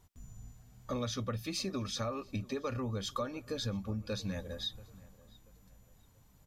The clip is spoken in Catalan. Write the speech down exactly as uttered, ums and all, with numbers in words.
En la superfície dorsal hi té berrugues còniques amb puntes negres.